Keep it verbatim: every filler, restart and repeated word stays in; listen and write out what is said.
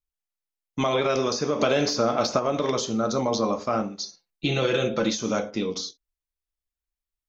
Malgrat la seva aparença, estaven relacionats amb els elefants, i no eren perissodàctils.